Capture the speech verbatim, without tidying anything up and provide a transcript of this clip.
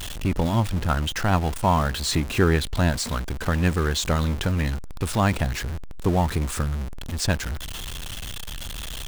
People oftentimes travel far to see curious plants like the carnivorous Darlingtonia, the flycatcher, the walking fern, et cetera.